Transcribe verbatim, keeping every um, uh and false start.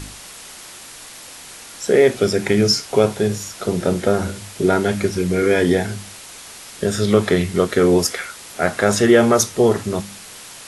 Sí, pues aquellos cuates con tanta lana que se mueve allá, eso es lo que, lo que busca. Acá sería más por no,